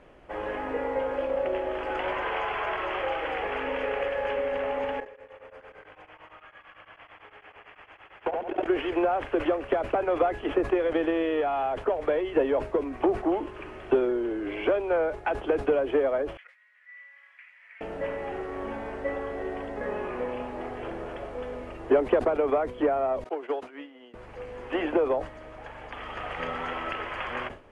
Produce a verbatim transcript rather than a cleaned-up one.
Le gymnaste Bianca Panova qui s'était révélée à Corbeil, d'ailleurs comme beaucoup de jeunes athlètes de la G R S. Bianca Panova qui a aujourd'hui dix-neuf ans.